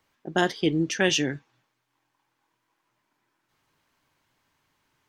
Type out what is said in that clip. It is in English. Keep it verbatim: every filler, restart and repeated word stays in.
about hidden treasure.